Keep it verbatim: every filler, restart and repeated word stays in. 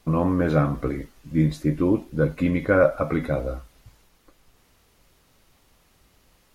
El nom més ampli d'Institut de Química Aplicada.